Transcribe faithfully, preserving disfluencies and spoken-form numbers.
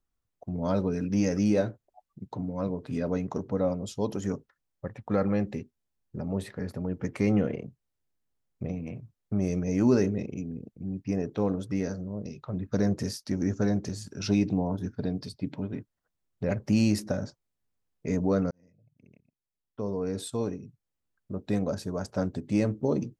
como algo del día a día, y como algo que ya va incorporado a nosotros. Yo particularmente la música desde muy pequeño y me, me, me ayuda y me, y me, y me tiene todos los días, ¿no? Y con diferentes, diferentes ritmos, diferentes tipos de, de artistas. Eh, bueno, todo eso y lo tengo hace bastante tiempo y,